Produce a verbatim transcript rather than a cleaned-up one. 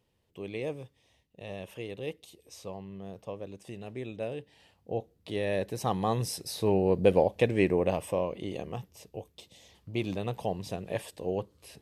Elev Fredrik som tar väldigt fina bilder, och eh, tillsammans så bevakade vi då det här för E M-et, och bilderna kom sen efteråt